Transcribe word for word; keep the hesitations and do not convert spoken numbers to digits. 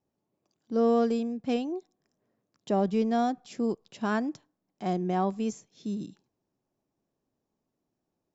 Loh Lik Peng Georgette Chen and Mavis Hee